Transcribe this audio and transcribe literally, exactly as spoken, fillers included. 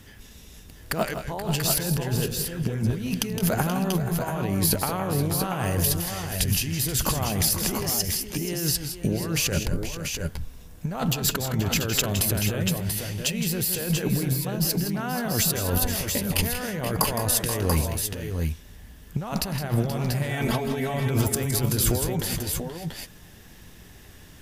God, Paul just said there that when we give our bodies, our lives to Jesus Christ, this is worship. Not just going to church on Sunday. Jesus said that we must deny ourselves and carry our cross daily. Not to have one hand holding on to the things of this world.